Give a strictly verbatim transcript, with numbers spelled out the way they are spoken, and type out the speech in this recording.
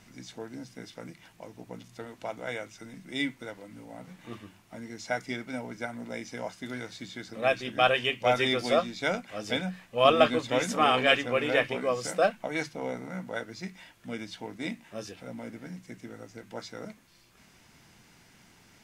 छोडिदिनुहोस् त्यसपालि अर्कोपल्ट तपाईँको पालो आइहाल्छ नि यही कुरा भन्नु उहाँले अनि साथीहरू पनि अब जानुलाई चाहिँ अस्तिको सिचुएसन अब यस्तो भएपछि मैले छोडिदिएँ र मैले पनि त्यति बेला चाहिँ बसेर